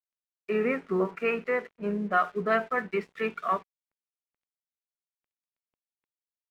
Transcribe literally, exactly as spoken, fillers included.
It is located in the Udaipur district of